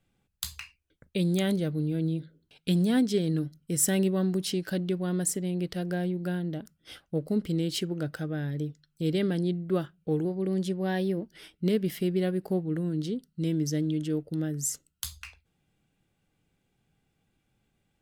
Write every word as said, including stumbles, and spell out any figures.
Ennyanja Bunyonyi. Ennyanja eno esangibwa mu bukiikaddyo bw'amaserengeta ga Uganda okumpi n'ekibuga Kabaale era emanyiddwa olw'obulungi bwayo n'ebifo ebirabika obulungi n'emizannyo gy'oku mazzi.